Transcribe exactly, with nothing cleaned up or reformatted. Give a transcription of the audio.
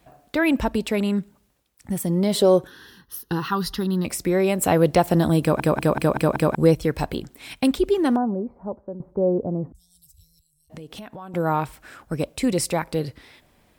during puppy training, this initial uh, house training experience, I would definitely go, go, go, go, go, go with your puppy. And keeping them on leash helps them stay in a, they can't wander off or get too distracted